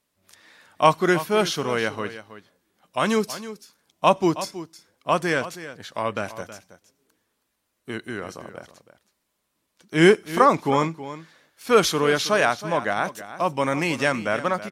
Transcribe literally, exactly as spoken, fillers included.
Akkor ő felsorolja, hogy anyut, aput, Adélt és Albertet. Ő, ő az Albert. Ő Frankon felsorolja saját magát abban a négy emberben, akik